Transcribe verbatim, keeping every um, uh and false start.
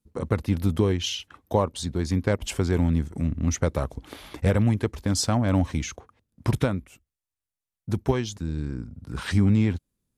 a partir de dois corpos e dois intérpretes, fazer um, um, um espetáculo. Era muita pretensão, era um risco. Portanto, depois de, de reunir